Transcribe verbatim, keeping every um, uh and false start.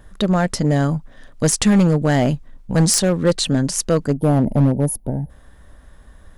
De Martineau was turning away when Sir Richmond spoke again in a whisper.